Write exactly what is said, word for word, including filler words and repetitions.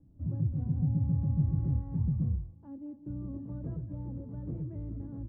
अरे तू मोरा प्यार वाली में ना